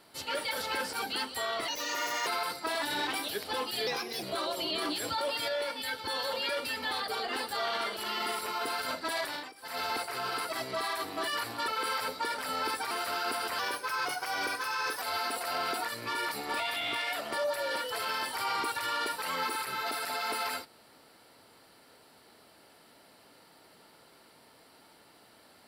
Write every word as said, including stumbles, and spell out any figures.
Esquece, esquece o Vitor. Nie powiem, nie powiem, nie powiem, nie powiem, nie ma dorwali.